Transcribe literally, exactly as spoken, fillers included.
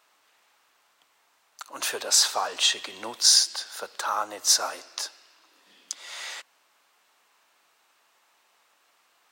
und für das Falsche genutzt, vertane Zeit.